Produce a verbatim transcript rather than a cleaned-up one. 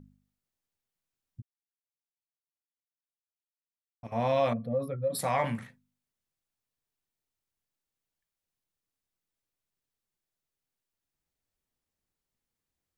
اه، انت قصدك درس عمرو.